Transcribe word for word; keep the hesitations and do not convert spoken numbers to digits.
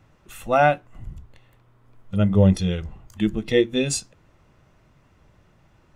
flat. Then I'm going to duplicate this